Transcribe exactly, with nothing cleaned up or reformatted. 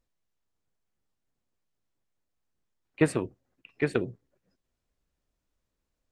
كسبوا كسبوا.